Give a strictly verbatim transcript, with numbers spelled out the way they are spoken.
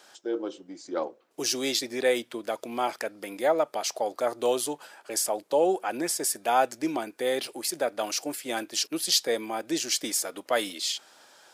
sistema judicial. O juiz de direito da comarca de Benguela, Pascoal Cardoso, ressaltou a necessidade de manter os cidadãos confiantes no sistema de justiça do país.